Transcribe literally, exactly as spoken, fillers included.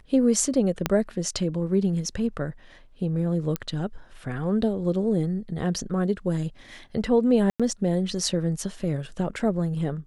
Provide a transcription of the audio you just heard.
He was sitting at the breakfast table reading his paper. He merely looked up, frowned a little in an absent-minded way, and told me I must manage the servants' affairs without troubling him.